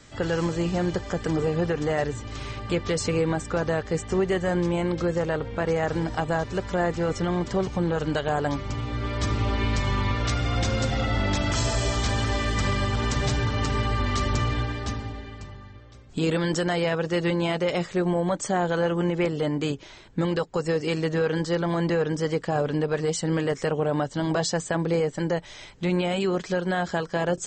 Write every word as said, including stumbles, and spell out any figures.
Kıllarımızı hem dikkatinize hödürleriz. Gepleşige Moskvadaki studiyadan men gözel alıp barýaryn Azatlyk radiosynyň tolkunlarynda galyň. yirminji noýabrda dünýäde ähli umumy çağalar güni bellendi. ming dokuz ýüz elli dördünji ýylyň on dördünji dekabrynda Birleşen Milletler Guramasynyň baş assambleýasynda dünýä ýurtlaryna halkara